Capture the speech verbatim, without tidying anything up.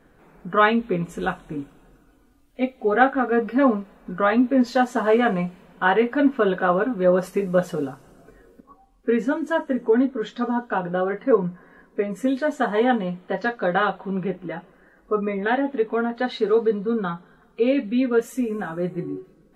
Drawing pens लागतील. एक कोरा कागद घेऊन ड्रॉइंग पेन्सच्या सहाय्याने आरेखन फलकावर व्यवस्थित बसवला. प्रिझमचा त्रिकोणी पृष्ठभाग कागदावर ठेवून पेन्सिलच्या सहाय्याने त्याच्या कडा आखून घेतल्या व मिळणाऱ्या त्रिकोणाच्या शिरोबिंदूंना ए, बी व सी नावे दिली.